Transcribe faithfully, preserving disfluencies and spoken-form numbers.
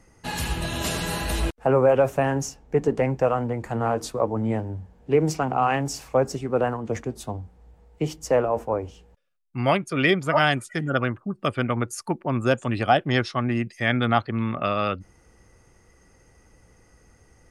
Hallo Werder-Fans, bitte denkt daran, den Kanal zu abonnieren. Lebenslang A eins freut sich über deine Unterstützung. Ich zähle auf euch. Moin zu Lebenslang A eins, Kinder der Fußballfindung mit Scoop und Sepp und ich reibe mir hier schon die Hände nach dem äh,